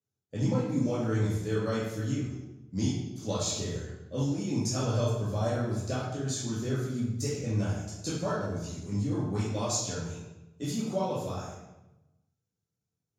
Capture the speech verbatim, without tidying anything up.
And you might be wondering if they're right for you. Meet PlushCare, a leading telehealth provider with doctors who are there for you day and night to partner with you in your weight loss journey. If you qualify,